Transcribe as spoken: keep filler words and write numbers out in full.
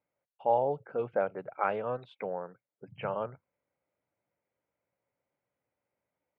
Hall co-founded Ion Storm with John